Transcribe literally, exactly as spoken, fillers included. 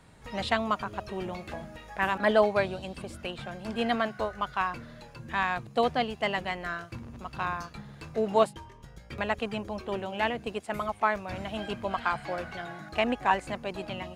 na siyang makakatulong po para ma-lower yung infestation. Hindi naman po maka, uh, totally talaga na makaubos. Malaki din pong tulong, lalo tigit sa mga farmer na hindi po maka-afford ng chemicals na pwede nilang